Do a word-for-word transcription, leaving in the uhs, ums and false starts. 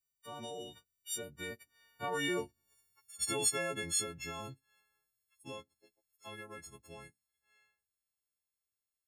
I'm old, said Dick. How are you? Still standing, said John. Look, I'll get right to the point.